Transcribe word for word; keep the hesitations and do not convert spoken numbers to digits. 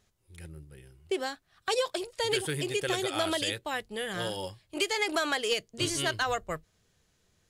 Ganun ba yun? Diba? Ayok, hindi tayo, so, hindi hindi tayo nagmamaliit, partner, ha? Oo. Hindi tayo nagmamaliit. This mm-hmm. is not our purpose.